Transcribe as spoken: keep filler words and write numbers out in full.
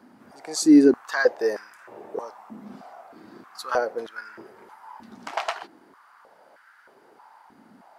As you can see, it's a tad thin, but that's what happens when